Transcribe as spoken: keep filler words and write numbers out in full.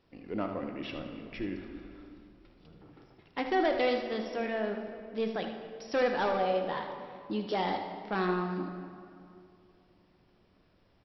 they're not going to be showing you the truth. I feel that there's this sort of, this like sort of L A that you get from